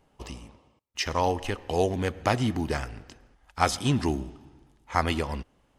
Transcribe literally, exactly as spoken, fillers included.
چرا که قوم بدی بودند. از این رو همه آن